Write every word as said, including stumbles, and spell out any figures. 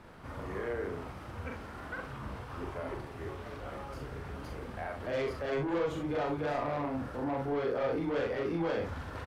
Hey, hey, who else we got? We got um, for my boy uh, E-Way. Hey, E-Way.